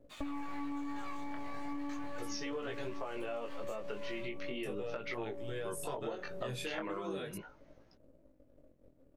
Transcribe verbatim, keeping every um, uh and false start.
Let's see what I can find out about the G D P of the Federal Republic of Cameroon.